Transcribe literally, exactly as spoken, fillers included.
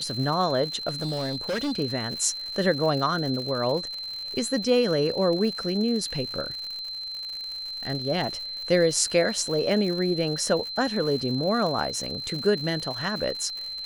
of knowledge of the more important events that are going on in the world is the daily or weekly newspaper. And yet, there is scarcely any reading so utterly demoralizing to good mental habits